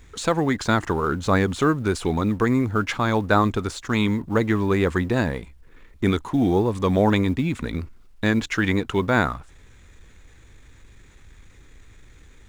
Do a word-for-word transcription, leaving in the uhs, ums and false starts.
Several weeks afterwards, I observed this woman bringing her child down to the stream regularly every day, in the cool of the morning and evening, and treating it to a bath.